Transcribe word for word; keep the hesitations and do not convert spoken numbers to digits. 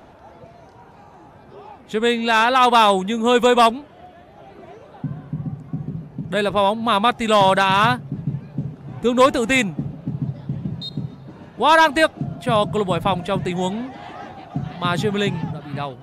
Chiến binh đã lao vào nhưng hơi với bóng. Đây là pha bóng mà Martilo đã tương đối tự tin. Quá đáng tiếc cho câu lạc bộ Hải Phòng trong tình huống mà Chiến binh đã bị đau.